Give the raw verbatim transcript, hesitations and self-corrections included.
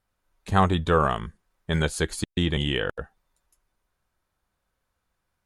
County Durham in the succeeding year.